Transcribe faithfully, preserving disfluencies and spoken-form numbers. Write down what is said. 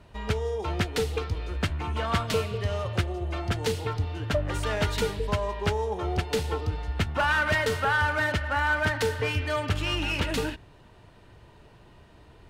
old, young and the old, searching for gold. Pirate, pirate, pirate, they don't care.